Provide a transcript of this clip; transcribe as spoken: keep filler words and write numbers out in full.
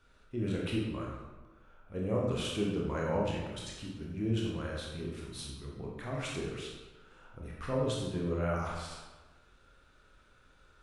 He was a keen man, and he understood that my object was to keep the news of my escape from some remote Carstairs, and he promised to do what I asked.